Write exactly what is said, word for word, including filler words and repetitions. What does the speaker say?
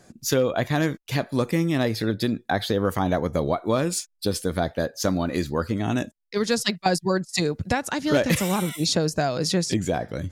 So I kind of kept looking and I sort of didn't actually ever find out what the what was, just the fact that someone is working on it. It was just like buzzword soup. That's, I feel right. like that's a lot of these shows though. It's just exactly